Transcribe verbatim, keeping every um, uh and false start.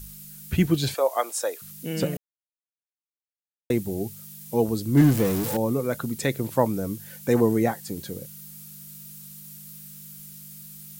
people just felt unsafe. Mm. So table or was moving or looked like could be taken from them, they were reacting to it.